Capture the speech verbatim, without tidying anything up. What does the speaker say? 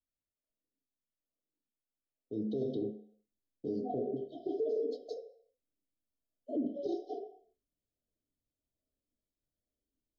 El toto, el toto.